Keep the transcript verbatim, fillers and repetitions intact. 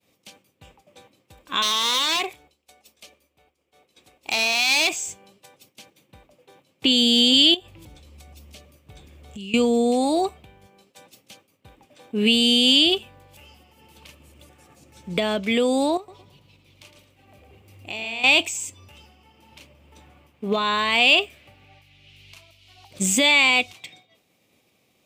R S T U V W X Y Z.